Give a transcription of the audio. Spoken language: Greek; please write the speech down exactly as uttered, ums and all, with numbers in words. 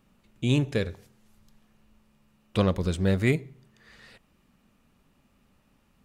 Η Ίντερ τον αποδεσμεύει.